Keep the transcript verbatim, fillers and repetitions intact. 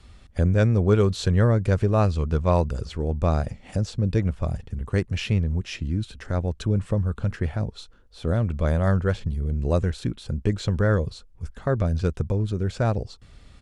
And then the widowed Senora Gavilazo de Valdez rolled by, handsome and dignified, in a great machine in which she used to travel to and from her country house, surrounded by an armed retinue in leather suits and big sombreros, with carbines at the bows of their saddles.